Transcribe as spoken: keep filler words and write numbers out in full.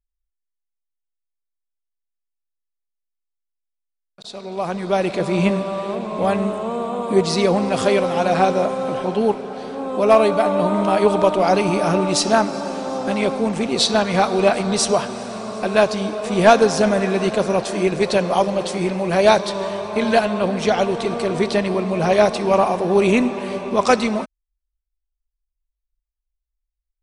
أسأل الله أن يبارك فيهن وأن يجزيهن خيرا على هذا الحضور. ولا ريب أنه مما يغبط عليه أهل الإسلام أن يكون في الإسلام هؤلاء النسوة التي في هذا الزمن الذي كثرت فيه الفتن وعظمت فيه الملهيات، إلا أنهم جعلوا تلك الفتن والملهيات وراء ظهورهن وقدموا